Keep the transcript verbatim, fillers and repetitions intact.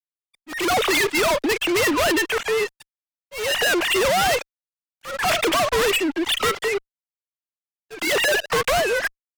Your command-line interface, V S M C O I, for custom operations and scripting, V S M Provider,